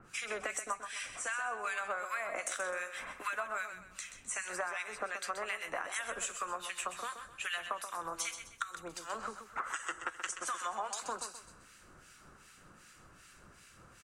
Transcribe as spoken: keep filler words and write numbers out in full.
écrit le texte, non. Ça, ou alors, euh, ouais, être... Euh, ou alors, euh, ça nous est arrivé qu'on a tourné l'année dernière, je commence une chanson, je la chante en entier, un demi-tour, sans m'en rendre compte.